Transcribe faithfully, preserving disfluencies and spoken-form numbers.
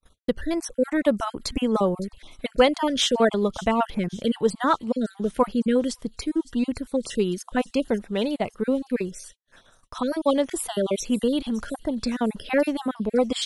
The prince ordered a boat to be lowered and went on shore to look about him, and it was not long before he noticed the two beautiful trees, quite different from any that grew in Greece. Calling one of the sailors, he bade him cut them down and carry them on board the